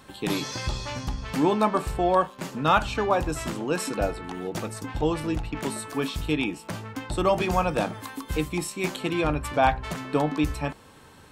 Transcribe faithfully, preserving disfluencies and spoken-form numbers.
kitty. Rule number four, not sure why this is listed as a rule, but supposedly people squish kitties, so don't be one of them. If you see a kitty on its back, don't be tempted.